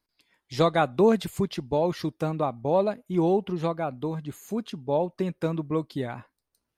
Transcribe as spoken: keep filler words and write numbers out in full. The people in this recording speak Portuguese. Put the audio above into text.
Jogador de futebol chutando a bola e outro jogador de futebol tentando bloquear.